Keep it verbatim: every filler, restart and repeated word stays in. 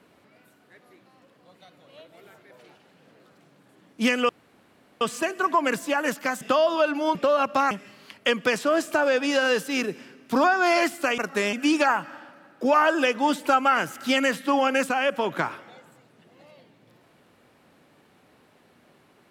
Y en los, los centros comerciales casi todo el mundo, toda parte, empezó esta bebida a decir: pruebe esta y diga cuál le gusta más. ¿Quién estuvo en esa época?